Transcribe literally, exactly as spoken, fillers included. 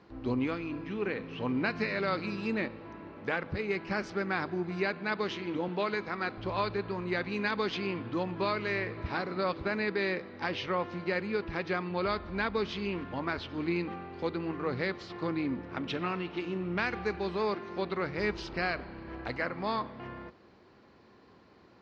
دنیا اینجوره، سنت الهی اینه. در پی کسب محبوبیت نباشیم، دنبال تمتعات دنیوی نباشیم، دنبال پرداختن به اشرافیگری و تجملات نباشیم. ما مسئولین خودمون رو حفظ کنیم همچنانی که این مرد بزرگ خود رو حفظ کرد. اگر ما